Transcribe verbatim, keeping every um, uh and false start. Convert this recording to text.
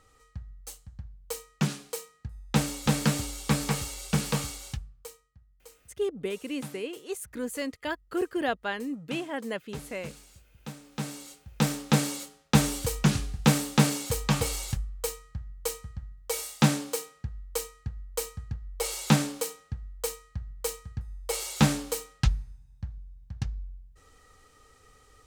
اس کی بیکری سے اس کروسینٹ کا کرکرا پن بے حد نفیس ہے۔